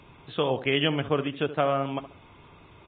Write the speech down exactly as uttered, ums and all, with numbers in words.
eso, o que ellos, mejor dicho, estaban